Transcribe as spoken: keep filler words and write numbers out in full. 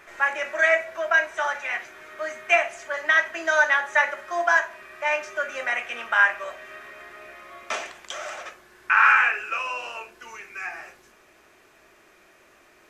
by the brave Cuban soldiers whose deaths will not be known outside of Cuba thanks to the American embargo. I love doing that.